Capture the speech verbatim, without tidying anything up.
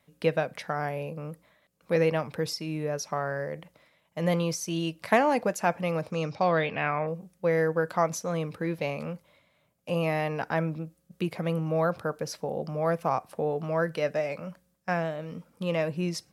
give up trying, where they don't pursue you as hard. And then you see kind of like what's happening with me and Paul right now, where we're constantly improving and I'm becoming more purposeful, more thoughtful, more giving. Um, you know, he's